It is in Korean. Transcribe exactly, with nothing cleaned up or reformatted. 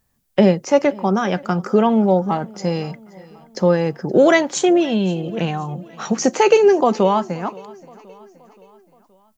예. 책 읽거나 약간 그런 거가 제 저의 그 오랜 취미예요. 혹시 책 읽는 거 좋아하세요?